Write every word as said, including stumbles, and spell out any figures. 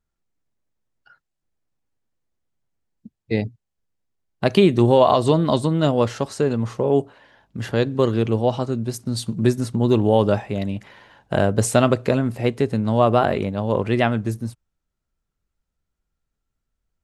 ايه، اكيد. وهو اظن اظن هو الشخص اللي مشروعه مش هيكبر غير لو هو حاطط بيزنس بيزنس موديل واضح يعني. آه بس انا بتكلم في حتة ان هو بقى، يعني هو اوريدي عامل بيزنس.